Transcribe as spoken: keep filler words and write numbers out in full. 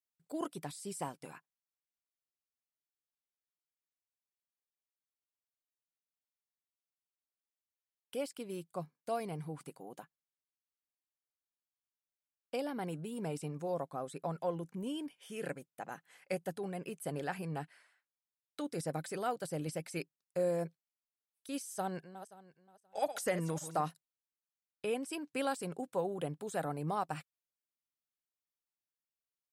Kurkita sisältöä. Keskiviikko, toinen huhtikuuta. Elämäni viimeisin vuorokausi on ollut niin hirvittävä, että tunnen itseni lähinnä tutisevaksi lautaselliseksi öö, kissan nasan, nasan, oksennusta. Ensin pilasin upouuden puseroni maapähkinä.